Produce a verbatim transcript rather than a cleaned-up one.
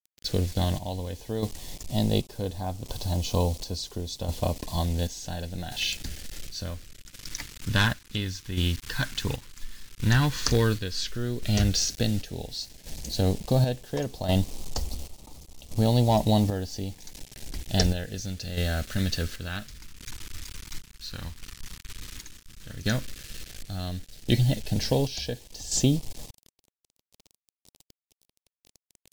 this would have gone all the way through, and they could have the potential to screw stuff up on this side of the mesh. So that is the cut tool. Now for the screw and spin tools. So go ahead, create a plane. We only want one vertice, and there isn't a uh, primitive for that. So there we go. Um, you can hit Control Shift C